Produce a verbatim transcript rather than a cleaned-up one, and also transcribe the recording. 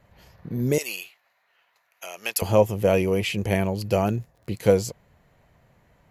many uh, mental health evaluation panels done because